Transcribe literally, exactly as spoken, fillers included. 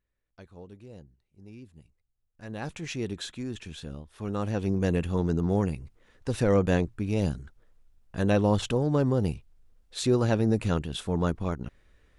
I called again in the evening, and after she had excused herself for not having been at home in the morning, the faro bank began, and I lost all my money, still having the Countess for my partner.